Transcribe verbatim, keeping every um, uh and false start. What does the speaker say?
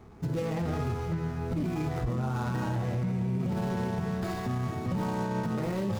Then he cried, and